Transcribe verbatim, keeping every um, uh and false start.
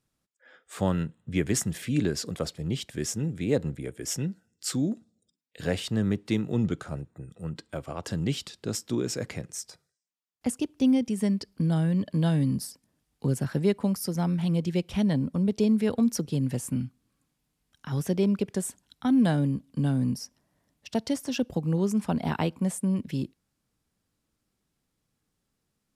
Von wir wissen vieles und was wir nicht wissen, werden wir wissen, zu rechne mit dem Unbekannten und erwarte nicht, dass du es erkennst. Es gibt Dinge, die sind Known Knowns, Ursache-Wirkungszusammenhänge, die wir kennen und mit denen wir umzugehen wissen. Außerdem gibt es Unknown Knowns, statistische Prognosen von Ereignissen wie